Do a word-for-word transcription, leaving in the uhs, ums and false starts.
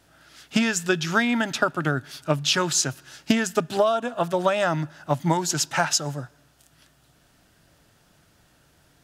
He is the dream interpreter of Joseph. He is the blood of the lamb of Moses' Passover.